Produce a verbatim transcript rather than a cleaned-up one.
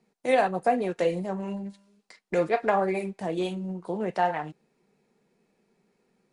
Ý là mà có nhiều tiền xong được gấp đôi thời gian của người ta làm.